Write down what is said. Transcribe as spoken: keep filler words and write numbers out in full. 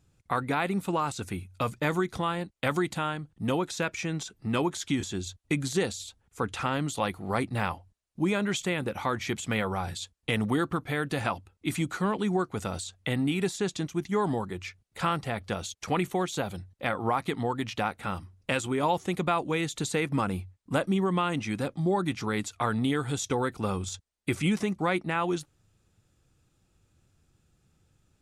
Our guiding philosophy of every client, every time, no exceptions, no excuses, exists for times like right now. We understand that hardships may arise, and we're prepared to help. If you currently work with us and need assistance with your mortgage, contact us twenty-four seven at rocket mortgage dot com. As we all think about ways to save money, let me remind you that mortgage rates are near historic lows. If you think right now is